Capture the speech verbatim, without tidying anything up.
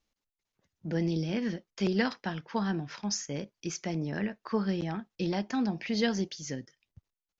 Bon élève, Taylor parle couramment français, espagnol, coréen et latin dans plusieurs épisodes.